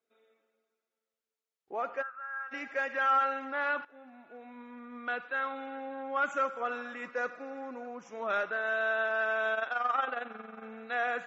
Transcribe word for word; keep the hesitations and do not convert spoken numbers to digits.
وكذلك جعلناكم أمة وسطا لتكونوا شهداء على الناس